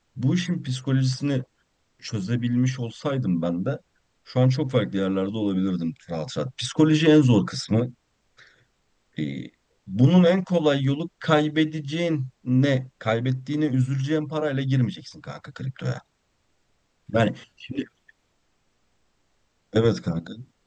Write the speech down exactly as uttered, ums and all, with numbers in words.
Bu işin psikolojisini çözebilmiş olsaydım ben de şu an çok farklı yerlerde olabilirdim rahat rahat. Psikoloji en zor kısmı. Ee, Bunun en kolay yolu kaybedeceğin ne, kaybettiğine üzüleceğin parayla girmeyeceksin kanka kriptoya. Yani şimdi evet kanka.